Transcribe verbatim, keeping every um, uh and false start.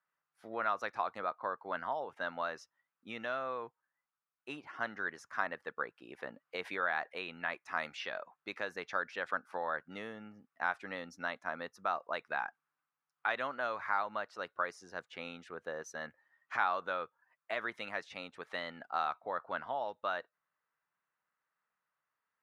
for when I was like talking about Kirkland Hall with them was, you know, eight hundred is kind of the break even if you're at a nighttime show, because they charge different for noon, afternoons, nighttime. It's about like that. I don't know how much like prices have changed with this and how the everything has changed within uh, Korakuen Hall, but